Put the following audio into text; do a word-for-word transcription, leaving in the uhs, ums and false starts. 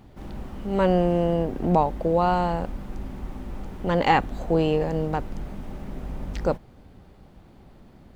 มันบอกกูว่ามันแอบคุยกันแบบ